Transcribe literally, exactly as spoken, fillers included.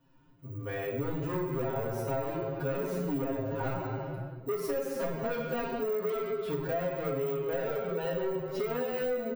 मैंने जो व्यावसायिक कर्ज लिया था उसे सफलतापूर्वक चुका देने पर मैंने चैन